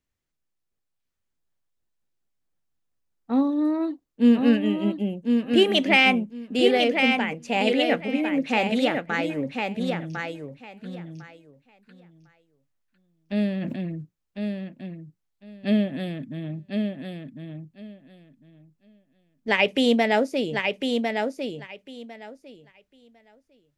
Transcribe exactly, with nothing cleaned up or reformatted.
อ๋ออ๋ออืมอืมอืมอืมอืมอืมอืมพี่มีแพลนอืมอืมอืมดีพี่เลยมีแพลนคุณป่านแชร์ดีให้พี่แบบเลยคุณพี่มีแพลนป่านแชร์ให้พี่แบบพี่มีแพลนอืมพี่อยากไปอยู่อืมอืมอืมอืมอืมอืมอืมอืมอืมอืมอืมอืมอืมอืมหลายปีมาแล้วสิหลายปีมาแล้วสิ